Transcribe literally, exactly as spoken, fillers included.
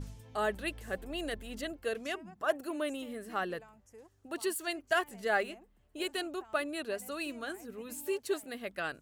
آرڈرٕکۍ حتمی نتیجن کٔر مےٚ بدگمانی ہنٛز حالت۔ بہٕ چھس وۄنۍ تتھ جایہ ییٚتین بہٕ پننہ رسویی منٛز روزتھٕے چھس نہٕ ہیکان۔